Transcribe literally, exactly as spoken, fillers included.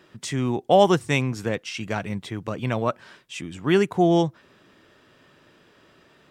to all the things that she got into. But you know what? She was really cool.